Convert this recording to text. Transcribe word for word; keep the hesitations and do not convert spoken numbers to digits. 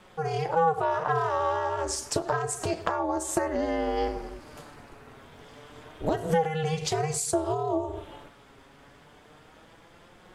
Over us to ask it ourselves what the religion is so